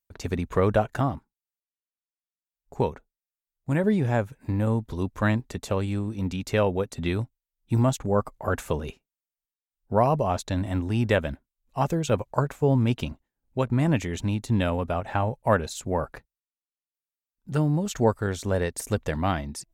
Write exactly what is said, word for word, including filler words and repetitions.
activity pro dot com. Quote, whenever you have no blueprint to tell you in detail what to do, you must work artfully. Rob Austin and Lee Devin, authors of Artful Making, What Managers Need to Know About How Artists Work. Though most workers let it slip their minds,